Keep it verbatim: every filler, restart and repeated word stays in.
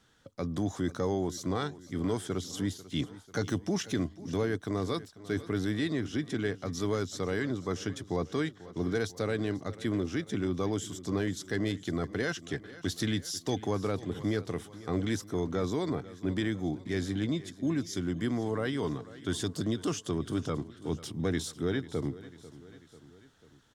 от двухвекового сна и вновь расцвести. Как и Пушкин, два века назад в своих произведениях жители отзываются о районе с большой теплотой. Благодаря стараниям активных жителей удалось установить скамейки на пряжке, постелить сто квадратных метров английского газона на берегу и озеленить улицы любимого района. То есть это не то, что вот вы там, вот Борис говорит там...